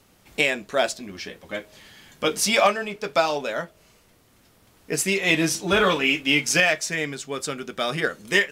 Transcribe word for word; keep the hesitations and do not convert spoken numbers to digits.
and pressed into a shape, okay? But see underneath the bell there, it's the, it is literally the exact same as what's under the bell here. There,